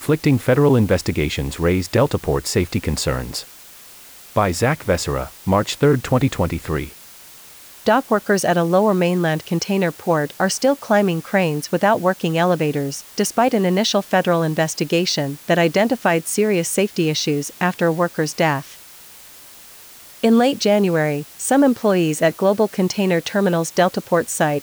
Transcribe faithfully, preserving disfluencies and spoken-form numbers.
Conflicting federal investigations raise Deltaport safety concerns. By Zach Vesera, March third, twenty twenty-three. Dock workers at a Lower Mainland container port are still climbing cranes without working elevators, despite an initial federal investigation that identified serious safety issues after a worker's death. In late January, some employees at Global Container Terminal's Deltaport site